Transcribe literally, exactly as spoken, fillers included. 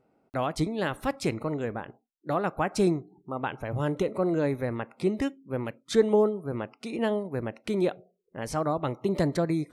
Đó chính là phát triển con người bạn. Đó là quá trình mà bạn phải hoàn thiện con người về mặt kiến thức, về mặt chuyên môn, về mặt kỹ năng, về mặt kinh nghiệm. À, sau đó bằng tinh thần cho đi,